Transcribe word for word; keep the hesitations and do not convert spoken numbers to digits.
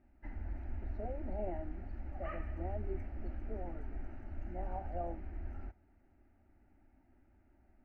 The same hand that had brandished the sword now held